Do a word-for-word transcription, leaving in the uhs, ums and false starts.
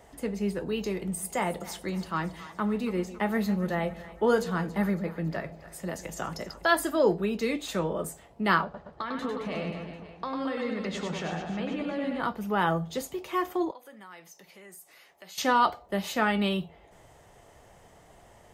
Activities that we do instead of screen time, and we do these every single day, all the time, every break window. So let's get started. First of all, we do chores. Now, I'm talking unloading the dishwasher, maybe loading it up as well. Just be careful of the knives because they're sharp, they're shiny.